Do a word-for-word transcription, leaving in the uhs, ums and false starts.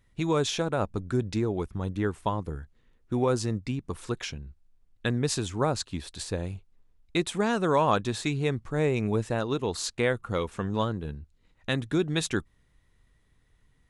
He was shut up a good deal with my dear father, who was in deep affliction, and Missus Rusk used to say, "It's rather odd to see him praying with that little scarecrow from London, and good Mister